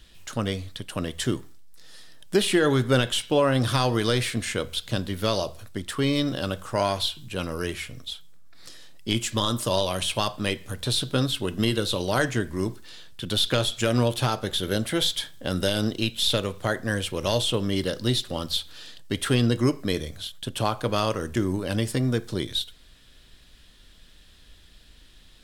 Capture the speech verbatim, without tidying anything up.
twenty to twenty-two. This year, we've been exploring how relationships can develop between and across generations. Each month, all our SwapMate participants would meet as a larger group to discuss general topics of interest, and then each set of partners would also meet at least once between the group meetings to talk about or do anything they pleased.